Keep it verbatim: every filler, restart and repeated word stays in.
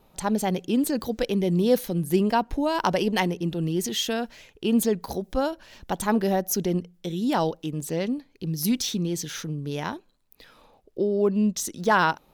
Batam ist eine Inselgruppe in der Nähe von Singapur, aber eben eine indonesische Inselgruppe. Batam gehört zu den Riau-Inseln im südchinesischen Meer. Und ja,